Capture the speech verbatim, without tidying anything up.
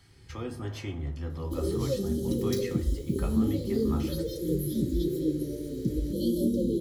Большое значение для долгосрочной устойчивости экономики наших стран.